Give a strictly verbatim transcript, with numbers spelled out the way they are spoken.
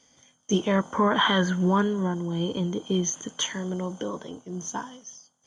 The airport has one runway and is the terminal building in size.